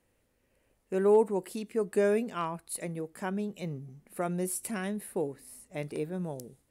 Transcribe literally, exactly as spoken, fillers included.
The Lord will keep your going out and your coming in from this time forth and evermore.